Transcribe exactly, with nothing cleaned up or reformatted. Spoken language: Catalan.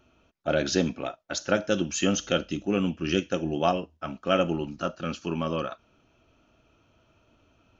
Per exemple, es tracta d'opcions que articulen un projecte global amb clara voluntat transformadora.